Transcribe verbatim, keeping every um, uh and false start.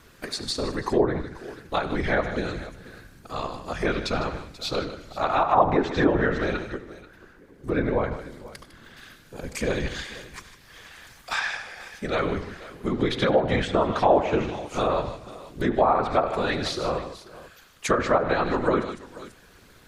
instead of recording like we have been uh, ahead of time. So I, I'll get still here in a minute. But anyway, okay. You know, we, we, we still want to use some caution, uh, be wise about things. Uh, church right down the road